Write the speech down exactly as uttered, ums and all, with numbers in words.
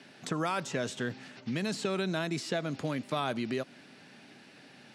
to Rochester, Minnesota ninety-seven point five. You'll be